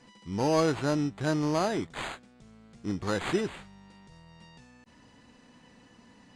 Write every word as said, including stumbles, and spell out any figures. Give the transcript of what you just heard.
More than ten likes. Impressive.